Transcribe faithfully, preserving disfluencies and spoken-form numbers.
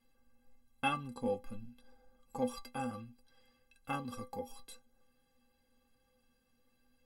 Aankopen, kocht aan, aangekocht.